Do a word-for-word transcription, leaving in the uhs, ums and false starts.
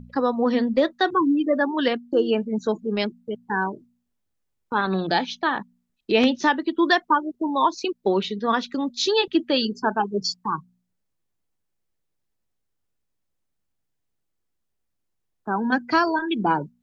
acaba morrendo dentro da barriga da mulher, porque aí entra em sofrimento fetal para não gastar. E a gente sabe que tudo é pago com o nosso imposto, então acho que não tinha que ter isso para gastar. Tá uma calamidade.